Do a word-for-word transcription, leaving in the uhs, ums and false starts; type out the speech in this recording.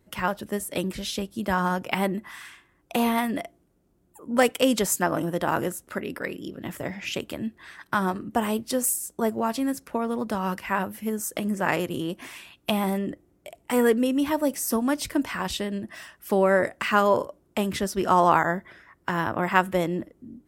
couch with this anxious, shaky dog. And, and like, A, just snuggling with a dog is pretty great, even if they're shaken. Um, but I just, like, watching this poor little dog have his anxiety, and it like, made me have, like, so much compassion for how anxious we all are, uh, or have been